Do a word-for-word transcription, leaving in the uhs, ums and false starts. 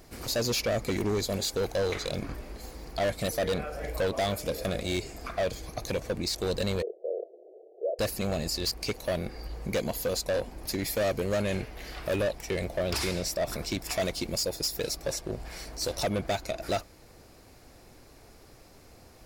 Because as a striker, you'd always want to score goals, and I reckon if I didn't go down for the penalty, I'd, I could have probably scored anyway. Definitely wanted to just kick on and get my first goal. To be fair, I've been running a lot during quarantine and stuff, and keep trying to keep myself as fit as possible. So coming back at like